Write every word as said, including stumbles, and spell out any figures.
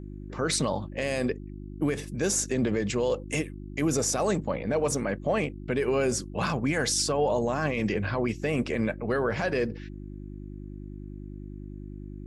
personal. And with this individual, it it was a selling point, and that wasn't my point, but it was, wow, we are so aligned in how we think and where we're headed.